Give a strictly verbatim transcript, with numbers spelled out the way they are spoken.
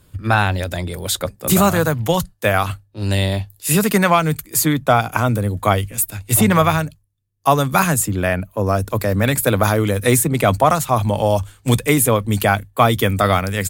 Mä en jotenkin usko tota. Tilata jotain botteja. Niin. Siis jotenkin ne vaan nyt syyttää häntä niinku kaikesta. Ja siinä okay. mä vähän, aloin vähän silleen olla, että okei, meneekö teille vähän yli, että ei se mikään paras hahmo ole, mutta ei se ole mikään kaiken takana. Tiedätkö?